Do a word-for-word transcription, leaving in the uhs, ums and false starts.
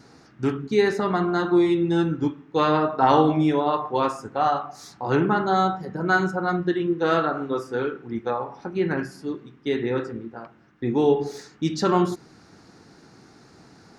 룻기에서 만나고 있는 룻과 나오미와 보아스가 얼마나 대단한 사람들인가라는 것을 우리가 확인할 수 있게 되어집니다. 그리고 이처럼